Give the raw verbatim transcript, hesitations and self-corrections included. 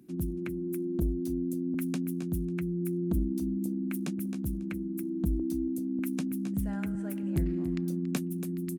Sounds like an earful.